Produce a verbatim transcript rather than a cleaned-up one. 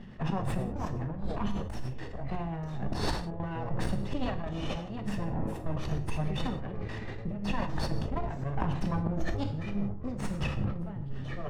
har förmågan att acceptera en egen forskningstradition. Det tror jag också kräver att man går in i sin tro